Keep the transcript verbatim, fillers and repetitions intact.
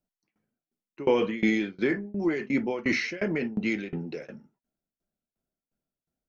Doedd hi ddim wedi bod eisiau mynd i Lundain.